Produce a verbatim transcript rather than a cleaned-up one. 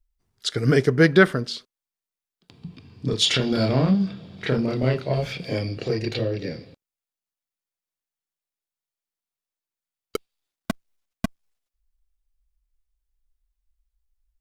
It's going to make a big difference. Let's turn that on, turn my mic off, and play guitar again.